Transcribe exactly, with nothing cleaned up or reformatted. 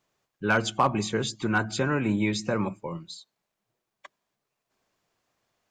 Large publishers do not generally use thermoforms.